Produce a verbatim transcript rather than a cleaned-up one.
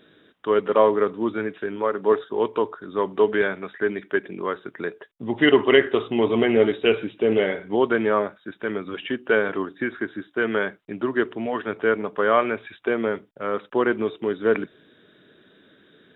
To je Dravograd, Vuzenica in Mariborski otok za obdobje naslednjih petindvajset let. V okviru projekta smo zamenjali vse sisteme vodenja, sisteme zaščite, regulacijske sisteme in druge pomožne ter napajalne sisteme. Sporedno smo izvedli